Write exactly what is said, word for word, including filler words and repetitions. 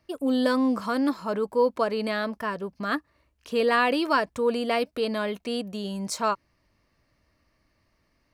यी उल्लङ्घनहरूको परिणामका रूपमा खेलाडी वा टोलीलाई पेनल्टी दिइन्छ।